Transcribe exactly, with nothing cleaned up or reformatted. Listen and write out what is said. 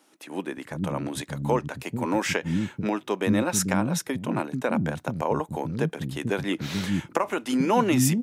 tivù dedicato alla musica colta, che conosce molto bene la Scala, ha scritto una lettera aperta a Paolo Conte per chiedergli proprio di non esibire